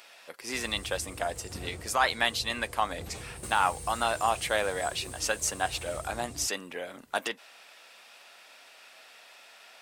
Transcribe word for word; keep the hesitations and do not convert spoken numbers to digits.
because he's an interesting character to do. Because like you mentioned in the comics, now on the, our trailer reaction, I said Sinestro, I meant Syndrome. I did.